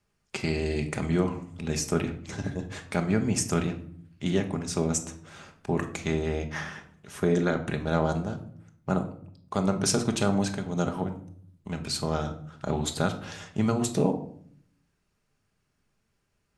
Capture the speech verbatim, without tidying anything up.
que cambió la historia, cambió mi historia y ya con eso basta, porque fue la primera banda. Bueno, cuando empecé a escuchar música cuando era joven, me empezó a, a gustar y me gustó.